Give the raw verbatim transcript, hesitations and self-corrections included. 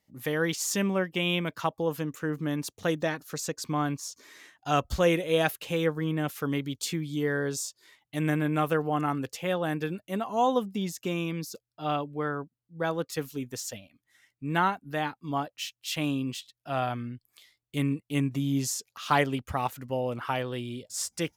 very similar game, a couple of improvements, played that for six months, uh, played A F K Arena for maybe two years, and then another one on the tail end. And, and all of these games uh, were relatively the same. Not that much changed um, in in these highly profitable and highly stick